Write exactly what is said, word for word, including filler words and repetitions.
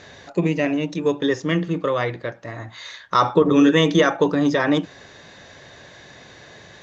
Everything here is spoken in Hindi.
आपको भी जानिए कि वो प्लेसमेंट भी प्रोवाइड करते हैं। आपको ढूंढने की, आपको कहीं जाने